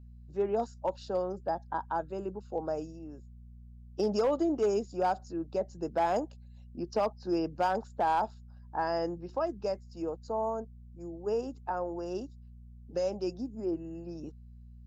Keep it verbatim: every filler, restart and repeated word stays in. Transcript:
various options that are available for my use. In the olden days, you have to get to the bank, you talk to a bank staff, and before it gets to your turn, you wait and wait. Then they give you a list.